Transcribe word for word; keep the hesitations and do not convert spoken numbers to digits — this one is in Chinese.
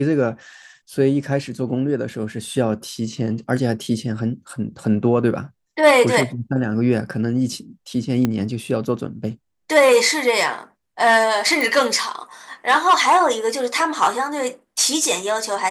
这个，所以一开始做攻略的时候是需要提前，而且还提前很很很多，对吧？对对，不是三两个月，可能一起提前一年就需要做准备。对，是这样，呃，甚至更长。然后还有一个就是他们好像对体检要求还。